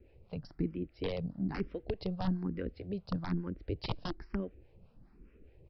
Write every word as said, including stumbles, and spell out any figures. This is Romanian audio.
expediție ai făcut ceva în mod deosebit, ceva în mod specific sau